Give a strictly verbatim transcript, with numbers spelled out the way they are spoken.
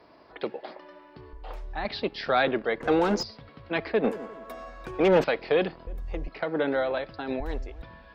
I actually tried to break them once, and I couldn't. And even if I could, they'd be covered under our lifetime warranty.